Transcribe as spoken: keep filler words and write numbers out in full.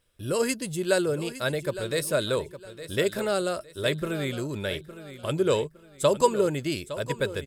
లోహిత్ జిల్లాలోని అనేక ప్రదేశాల్లో లేఖనాల లైబ్రరీలు ఉన్నాయి, అందులో చౌకమ్లోనిది అతిపెద్దది.